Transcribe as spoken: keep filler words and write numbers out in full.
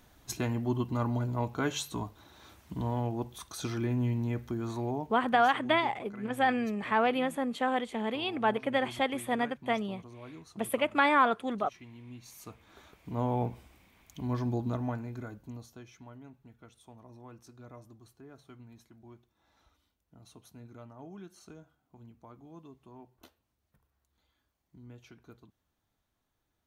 если они будут нормального качества. Но вот, к сожалению, не повезло. واحدة واحدة مثلا حوالي مثلا شهر شهرين بعد كده راح شال لي السندات التانية بس جت معايا على طول بقى. Но можно было бы нормально играть. В настоящий момент, мне кажется, он развалится гораздо быстрее, особенно если будет, собственно, игра на улице в непогоду, то мячик этот